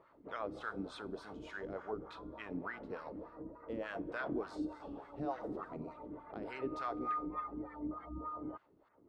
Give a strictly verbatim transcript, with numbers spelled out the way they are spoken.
got started in the service industry, I worked in retail, and that was hell for me. I hated talking to